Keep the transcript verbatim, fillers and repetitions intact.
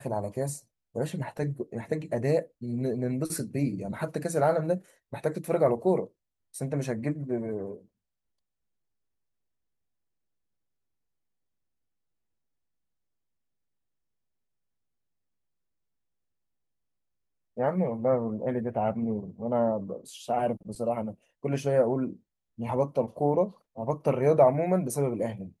داخل على كاس يا باشا، محتاج محتاج اداء ن- ننبسط بيه يعني. حتى كاس العالم ده محتاج تتفرج على كوره، بس انت مش هتجيب. يا عم والله الآلي ده تعبني، وانا مش عارف بصراحه. انا كل شويه اقول اني هبطل كوره، هبطل رياضه عموما بسبب الاهلي.